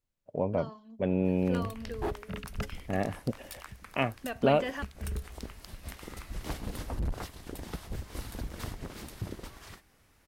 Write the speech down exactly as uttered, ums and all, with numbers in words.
ว่าแบบลองมันลองดูฮะอ่ะแบบเหมืแล้วอนจะท